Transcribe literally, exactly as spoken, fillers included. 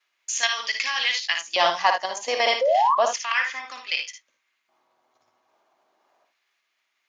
So the college, as Young had conceived it, was far from complete.